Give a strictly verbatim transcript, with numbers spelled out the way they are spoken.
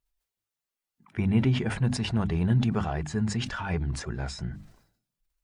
Venedig öffnet sich nur denen, die bereit sind, sich treiben zu lassen.